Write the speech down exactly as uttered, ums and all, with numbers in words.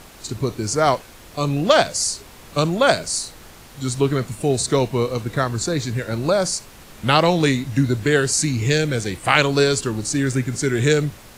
to put this out, unless, unless, just looking at the full scope of, of the conversation here, unless not only do the Bears see him as a finalist or would seriously consider him